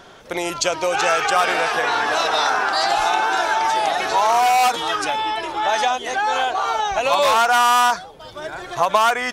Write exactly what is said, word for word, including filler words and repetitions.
अपनी जद्दोजहद जारी रखें। और हमारा हमारी